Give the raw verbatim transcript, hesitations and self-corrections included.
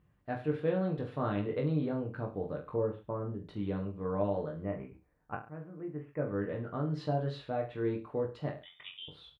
After failing to find any young couple that corresponded to young Virol and Nettie, I presently discovered an unsatisfactory quartet.